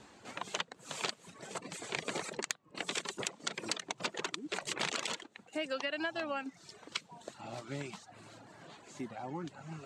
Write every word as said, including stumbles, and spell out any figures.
Okay, go get another one. Okay. See that one? That one